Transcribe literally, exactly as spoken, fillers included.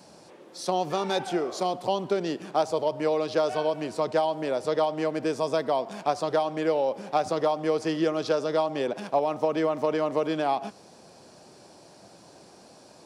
cent vingt Mathieu, cent trente Tony, à cent trente mille euros longé à cent trente mille, cent quarante mille, à cent quarante mille on mettait cent cinquante, à cent quarante mille euros, à cent quarante mille aussi Guy on longé à cent quarante mille, à cent quarante, cent quarante, cent quarante now.